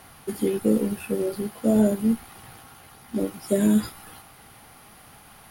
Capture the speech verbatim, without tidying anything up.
hakurikijwe ubushobozi bwabo mu bya